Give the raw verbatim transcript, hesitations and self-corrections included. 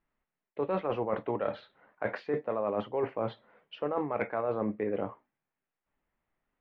Totes les obertures, excepte la de les golfes, són emmarcades amb pedra.